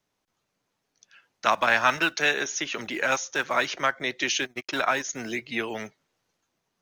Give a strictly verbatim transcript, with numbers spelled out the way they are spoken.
Dabei handelte es sich um die erste weichmagnetische Nickel-Eisen-Legierung.